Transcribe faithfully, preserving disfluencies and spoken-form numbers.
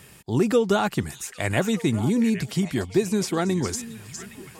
legal documents, and everything you need to keep your business running with